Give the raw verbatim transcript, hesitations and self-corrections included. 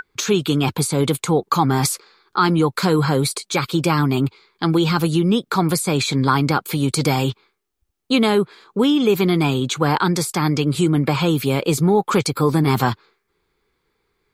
intriguing episode of Talk Commerce. I'm your co-host, Jackie Downing, and we have a unique conversation lined up for you today. You know, we live in an age where understanding human behaviour is more critical than ever.